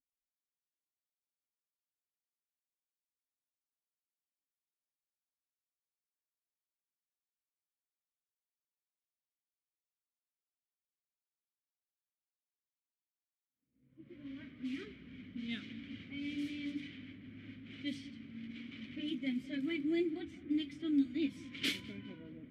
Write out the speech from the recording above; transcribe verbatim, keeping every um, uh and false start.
Yeah. And then just feed them. So when, when what's next on the list?